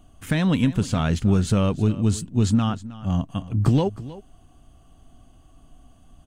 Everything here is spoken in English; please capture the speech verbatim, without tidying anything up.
family emphasized was uh, was was was not uh, uh, global.